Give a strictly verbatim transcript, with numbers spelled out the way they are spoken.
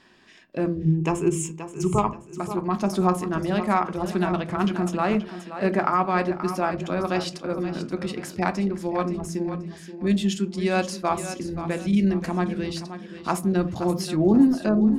Ähm, das ist, das ist super, das ist was du gemacht hast. Du hast in Amerika, du hast für eine amerikanische Kanzlei äh, gearbeitet, bist da im Steuerrecht äh, wirklich Expertin geworden, hast in München studiert, warst in Berlin im Kammergericht, hast eine Promotion ähm,